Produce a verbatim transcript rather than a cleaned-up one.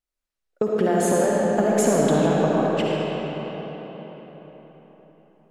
Uppläsare Alexandra Rapaport.